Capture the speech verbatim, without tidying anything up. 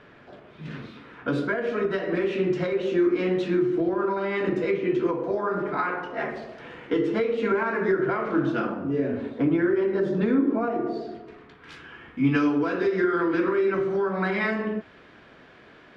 Especially that mission takes you into foreign land, it takes you to a foreign context. It takes you out of your comfort zone. Yes. And you're in this new place. You know, whether you're literally in a foreign land,